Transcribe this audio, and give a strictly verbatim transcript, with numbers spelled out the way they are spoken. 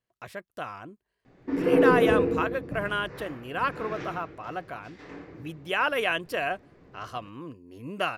अशक्तान्, क्रीडायां भागग्रहणात् च निराकुर्वतः पालकान्, विद्यालयान् च अहं निन्दामि।